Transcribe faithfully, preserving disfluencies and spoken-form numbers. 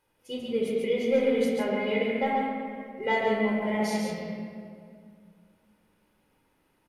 Si després de restablerta la democràcia